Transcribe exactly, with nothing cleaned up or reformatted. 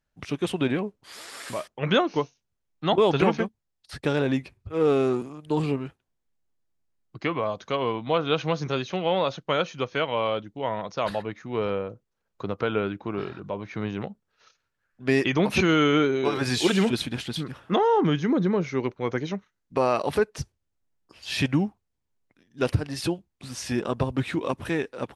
Chacun son délire. Bah, en bien, quoi. Non? Ouais, en T'as bien, jamais en fait? bien. C'est carré la ligue. Euh, non, jamais. Ok, bah, en tout cas, euh, moi, là, chez moi, c'est une tradition. Vraiment, à chaque mariage, tu dois faire, euh, du coup, un, tu sais, un barbecue, euh, qu'on appelle, euh, du coup, le, le barbecue musulman. Mais Et en donc, fait, ouais, euh... vas-y, ouais, je te dis-moi. laisse finir, je te laisse finir. Non, mais dis-moi, dis-moi, je répondrai à ta question. Bah, en fait, chez nous, la tradition, c'est un barbecue après, après